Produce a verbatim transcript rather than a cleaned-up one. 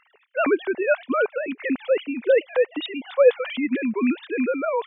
Damit wird erstmals ein Kennzeichen gleichzeitig in zwei verschiedenen Bundesländern aus.